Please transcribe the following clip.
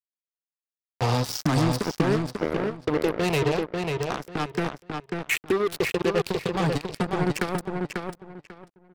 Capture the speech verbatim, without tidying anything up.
A snažím se úplně, to by to úplně nejde, úplně nejde, a znáte, čtu, co se bude ve těch firmách dělat, část, část, část,